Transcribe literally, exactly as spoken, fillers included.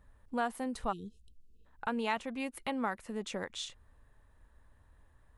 Lesson twelve. On the Attributes and Marks of the Church.